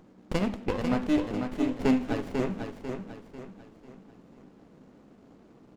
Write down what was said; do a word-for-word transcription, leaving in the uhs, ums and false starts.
Take the M R T and take High School.